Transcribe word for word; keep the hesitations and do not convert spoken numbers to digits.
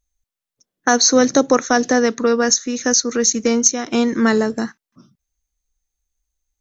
Absuelto por falta de pruebas fija su residencia en Málaga.